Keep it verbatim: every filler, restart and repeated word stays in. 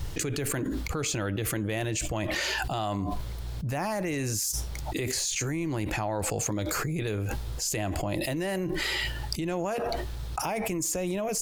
to a different person or a different vantage point. Um, that is extremely powerful from a creative standpoint. And then, you know what? I can say, you know what,